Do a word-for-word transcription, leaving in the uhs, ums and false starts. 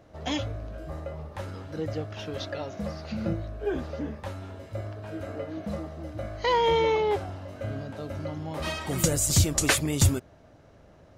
Direkt yapışmış gazdır. Conversa sempre as mesmas.